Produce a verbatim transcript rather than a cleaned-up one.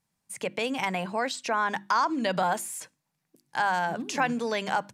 skipping and a horse-drawn omnibus uh, trundling up